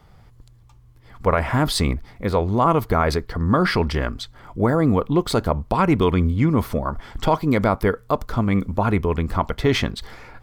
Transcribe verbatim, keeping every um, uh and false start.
What I have seen is a lot of guys at commercial gyms wearing what looks like a bodybuilding uniform, talking about their upcoming bodybuilding competitions.